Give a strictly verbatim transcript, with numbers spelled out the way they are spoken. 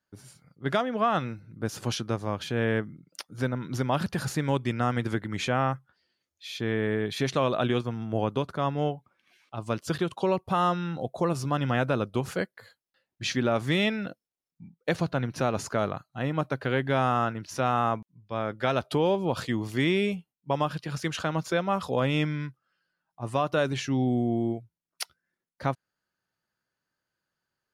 וגם עם רן בסופו של דבר, שזה מערכת יחסים מאוד דינמית וגמישה, ש, שיש לה עליות ומורדות כאמור, אבל צריך להיות כל פעם או כל הזמן עם היד על הדופק, בשביל להבין איפה אתה נמצא על הסקאלה. האם אתה כרגע נמצא בגל הטוב או החיובי במערכת יחסים שלך עם הצמח, או האם עברת איזשהו קו